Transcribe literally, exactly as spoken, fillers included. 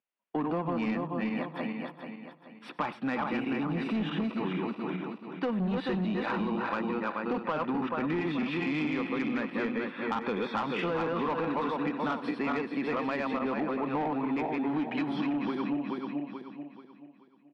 Удобнее спать на дереве не слишком уютно. То вниз одеяло упадет, то подушка, лечи ее в темноте. А то и сам человек грохнется с пятнадцатой ветки, сломает себе руку, ногу или выпьет зубы.